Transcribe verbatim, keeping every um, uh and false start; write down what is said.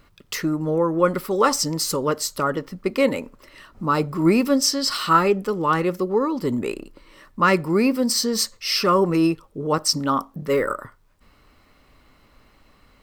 Two more wonderful lessons, so let's start at the beginning. My grievances hide the light of the world in me. My grievances show me what's not there.